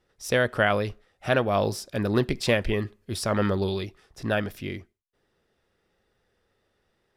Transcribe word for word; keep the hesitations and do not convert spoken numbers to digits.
Sarah Crowley, Hannah Wells, and Olympic champion Usama Maluli, to name a few.